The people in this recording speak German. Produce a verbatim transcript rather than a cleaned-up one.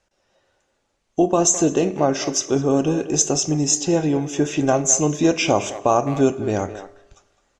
Oberste Denkmalschutzbehörde ist das Ministerium für Finanzen und Wirtschaft Baden-Württemberg.